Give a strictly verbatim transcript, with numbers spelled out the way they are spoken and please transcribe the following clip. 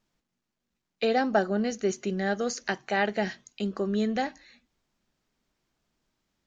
Eran vagones destinados a carga, encomienda,